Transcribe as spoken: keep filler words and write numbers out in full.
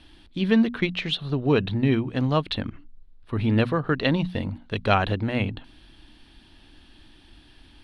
Even the creatures of the wood knew and loved him, for he never hurt anything that God had made.